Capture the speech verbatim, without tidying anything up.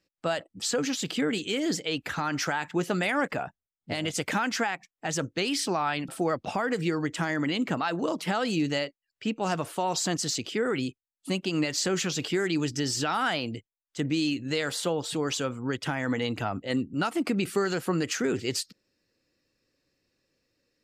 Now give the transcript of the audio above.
But Social Security is a contract with America. And it's a contract as a baseline for a part of your retirement income. I will tell you that people have a false sense of security, thinking that Social Security was designed to be their sole source of retirement income. And nothing could be further from the truth. It's